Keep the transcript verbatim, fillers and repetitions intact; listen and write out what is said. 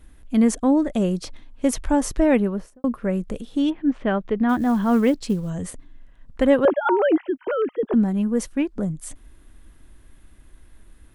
In his old age, his prosperity was so great that he himself did not know how rich he was, but it was always supposed that the money was Friedland's.